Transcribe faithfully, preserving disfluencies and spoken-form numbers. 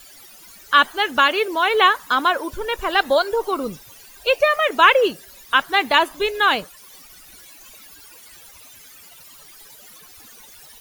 আপনার বাড়ির ময়লা আমার উঠোনে ফেলা বন্ধ করুন। এটা আমার বাড়ি, আপনার ডাস্টবিন নয়।